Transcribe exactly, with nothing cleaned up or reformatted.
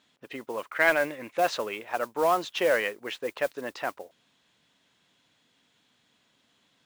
The people of Crannon in Thessaly had a bronze chariot which they kept in a temple.